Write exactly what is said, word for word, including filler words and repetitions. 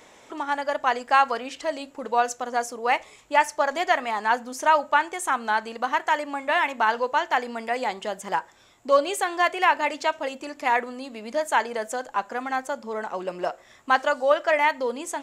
महानगरपालिका वरिष्ठ league football स्पर्धा सुरू आहे। या स्पर्धेदरम्यान आज दुसरा उपांत्य सामना दिलबहार तालीम मंडळ आणि बालगोपाल तालीम मंडळ यांच्यात झाला। दोन्ही संघातील आघाडीच्या फळीतील खेळाडूंनी विविध चाली रचत आक्रमणाचं धोरण अवलंबलं, मात्र गोल करण्यात दोन्ही